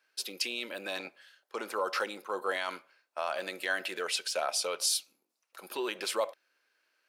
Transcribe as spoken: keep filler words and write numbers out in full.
existing team and then put them through our training program uh, and then guarantee their success. So it's completely disruptive